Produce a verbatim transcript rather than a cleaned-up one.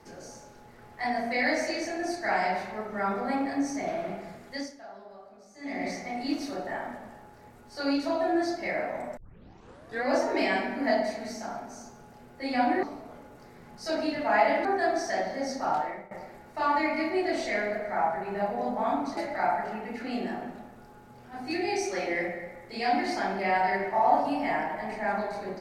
Jesus. And the Pharisees and the scribes were grumbling and saying, "This fellow welcomes sinners and eats with them." So he told them this parable. There was a man who had two sons. The younger, so he divided. One of them said to his father, "Father, give me the share of the property that will belong to the property between them." A few days later, the younger son gathered all he had and traveled to a